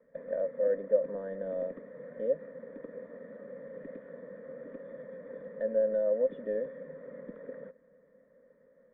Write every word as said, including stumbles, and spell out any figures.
I've already got mine uh, here. And then uh, what you do